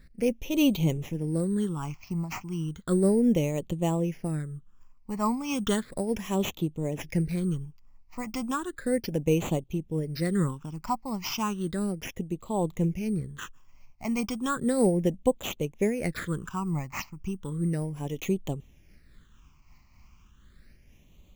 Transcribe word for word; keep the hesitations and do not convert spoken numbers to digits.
They pitied him for the lonely life he must lead, alone there at the Valley Farm, with only a deaf old housekeeper as a companion, for it did not occur to the Bayside people in general that a couple of shaggy dogs could be called companions, and they did not know that books make very excellent comrades for people who know how to treat them.